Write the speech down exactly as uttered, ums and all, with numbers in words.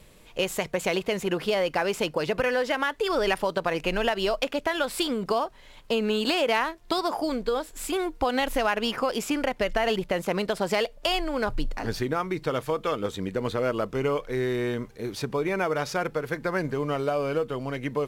Es especialista en cirugía de cabeza y cuello. Pero lo llamativo de la foto, para el que no la vio, es que están los cinco en hilera, todos juntos, sin ponerse barbijo y sin respetar el distanciamiento social en un hospital. Si no han visto la foto, los invitamos a verla, pero eh, eh, se podrían abrazar perfectamente uno al lado del otro como un equipo de